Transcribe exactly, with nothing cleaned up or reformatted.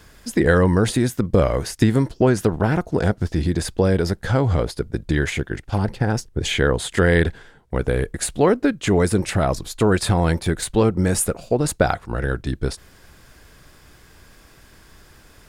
As the arrow, Mercy is the bow, Steve employs the radical empathy he displayed as a co-host of the Dear Sugars podcast with Cheryl Strayed, where they explored the joys and trials of storytelling to explode myths that hold us back from writing our deepest